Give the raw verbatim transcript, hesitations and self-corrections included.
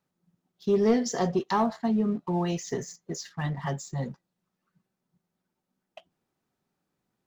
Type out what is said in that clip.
He lives at the Al-Fayoum oasis, his friend had said.